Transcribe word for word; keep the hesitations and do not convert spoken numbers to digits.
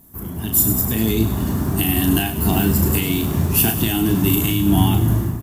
Hudson's Bay, and that caused a shutdown of the A M O C.